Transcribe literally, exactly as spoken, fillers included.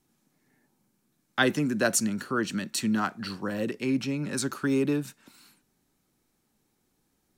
I think that that's an encouragement to not dread aging as a creative.